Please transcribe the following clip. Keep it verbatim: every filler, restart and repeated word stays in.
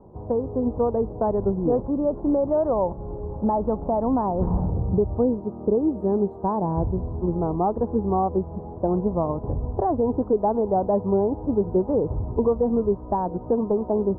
feito em toda a história do Rio? Eu diria que melhorou, mas eu quero mais. Depois de três anos parados, os mamógrafos móveis estão de volta. Pra gente cuidar melhor das mães e dos bebês, o governo do estado também está investindo